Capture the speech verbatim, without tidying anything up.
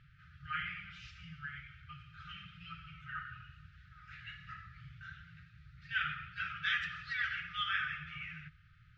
writing a story of kumquat the werewolf. No, no, that's clearly my idea.